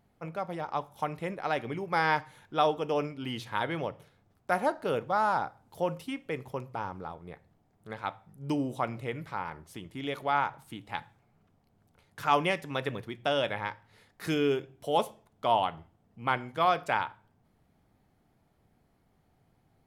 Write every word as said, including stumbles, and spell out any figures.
มันก็พยายามเอาคอนเทนต์อะไรก็ไม่รู้มาเราก็โดนหลีฉายไปหมดแต่ถ้าเกิดว่าคนที่เป็นคนตามเราเนี่ยนะครับดูคอนเทนต์ผ่านสิ่งที่เรียกว่าฟีดแท็บคราวนี้มันจะเหมือน Twitter นะฮะคือโพสต์ก่อนมันก็จะ